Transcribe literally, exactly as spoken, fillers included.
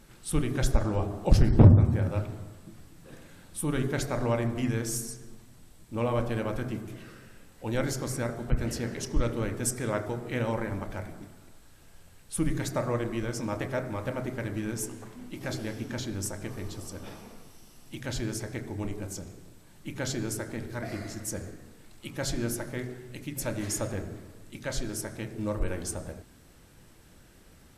Zure ikastarloa oso importantea da. Zure ikastarloaren bidez, nola bat ere batetik, oinarrizko zehar kompetentziak eskuratu daitezkelako era horrean bakarrik. Zure ikastarloaren bidez, matematikaren bidez, ikasleak ikasi dezake pentsatzen, ikasi dezake komunikatzen, ikasi dezake elkarrekin bizitzen, ikasi dezake ekintzaile izaten, ikasi dezake norbera izaten.